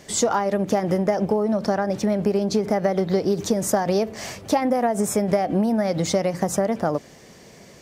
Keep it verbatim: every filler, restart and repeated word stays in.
Ayrım kəndində qoyun otaran iki min birinci il təvəllüdlü İlkin Sarıyev kənd ərazisində minaya düşərək xəsarət alıb.